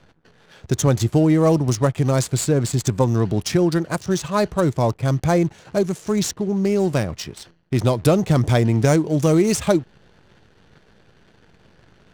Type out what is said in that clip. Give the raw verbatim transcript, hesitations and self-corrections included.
The twenty-four-year-old was recognised for services to vulnerable children after his high-profile campaign over free school meal vouchers. He's not done campaigning though, although he is hopeful